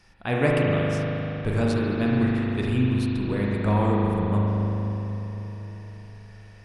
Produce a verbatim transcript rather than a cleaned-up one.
I recognised, because I remembered that he was to wear the garb of a monk.